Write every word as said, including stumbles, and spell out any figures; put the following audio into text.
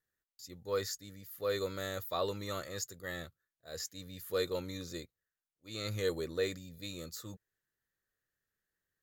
It's your boy Stevie Fuego, man. Follow me on Instagram at Stevie Fuego Music. We in here with Lady V and two.